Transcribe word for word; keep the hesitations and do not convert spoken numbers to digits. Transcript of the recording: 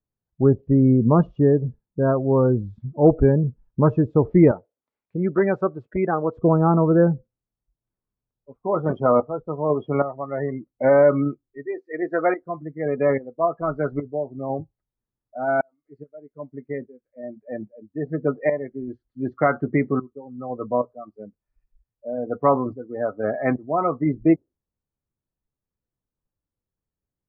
with the masjid that was open, Masjid Sophia. Can you bring us up to speed on what's going on over there? Of course, inshallah. First of all, Bismillah ar-Rahman ar-Rahim. Um, it is it is a very complicated area. The Balkans, as we both know, uh, is a very complicated and, and, and difficult area to describe to people who don't know the Balkans and uh, the problems that we have there. And one of these big